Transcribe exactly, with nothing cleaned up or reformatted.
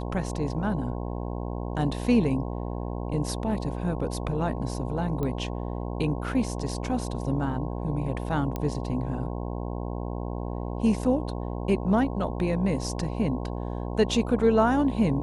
Prestey's manner, and feeling, in spite of Herbert's politeness of language, increased distrust of the man whom he had found visiting her. He thought it might not be amiss to hint that she could rely on him